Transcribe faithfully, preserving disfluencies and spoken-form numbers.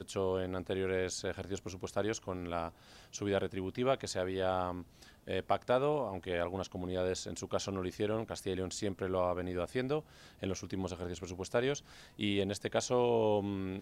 hecho en anteriores ejercicios presupuestarios con la subida retributiva que se había eh, pactado, aunque algunas comunidades en su caso no lo hicieron. Castilla y León siempre lo ha venido haciendo en los últimos ejercicios presupuestarios y en este caso